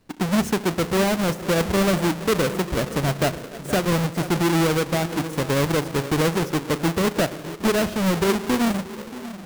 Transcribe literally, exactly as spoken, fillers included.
Visokog pojavnosti, a prolazi do deset procenata. Sagovornici su bili Jovo Bakić sa Beogradskog filozofskog fakulteta i Rašan Nedeljković